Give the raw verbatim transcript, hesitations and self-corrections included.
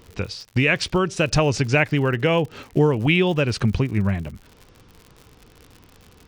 this. The experts that tell us exactly where to go, or a wheel that is completely random.